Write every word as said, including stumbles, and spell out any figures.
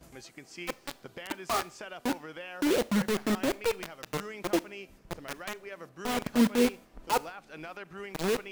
As you can see, the band is getting set up over there. Right behind me, we have a brewing company. To my right, we have a brewing company. To the left, another brewing company.